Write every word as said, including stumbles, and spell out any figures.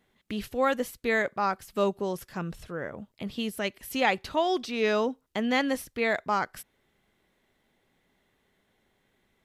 before the spirit box vocals come through. And he's like, see, I told you. And then the spirit box